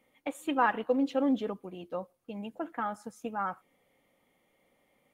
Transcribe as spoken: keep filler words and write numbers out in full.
e si va a ricominciare un giro pulito. Quindi in quel caso si va